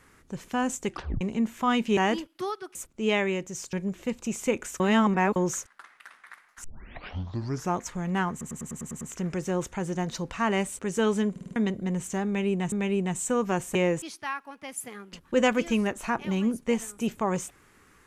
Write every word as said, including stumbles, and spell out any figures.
The first decline in five years. The area destroyed in fifty-six oil barrels. The results were announced in Brazil's presidential palace. Brazil's Environment Minister, Marina, Marina Silva, says, with everything that's happening, this deforestation